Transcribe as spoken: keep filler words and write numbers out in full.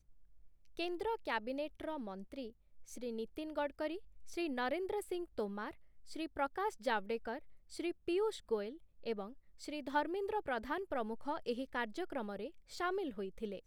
କେନ୍ଦ୍ର କ୍ୟାବିନେଟ୍‌ର ମନ୍ତ୍ରୀ ଶ୍ରୀ ନୀତିନ ଗଡ଼କରୀ, ଶ୍ରୀ ନରେନ୍ଦ୍ର ସିଂହ ତୋମାର, ଶ୍ରୀ ପ୍ରକାଶ ଜାଭଡେକର, ଶ୍ରୀ ପୀୟୂଷ ଗୋଏଲ ଏବଂ ଶ୍ରୀ ଧର୍ମେନ୍ଦ୍ର ପ୍ରଧାନ ପ୍ରମୁଖ ଏହି କାର୍ଯ୍ୟକ୍ରମରେ ସାମିଲ ହୋଇଥିଲେ ।